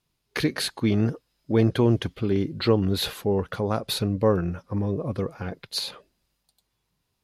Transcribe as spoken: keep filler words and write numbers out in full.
Krigsqueen went on to play drums for Collapse and Burn, among other acts.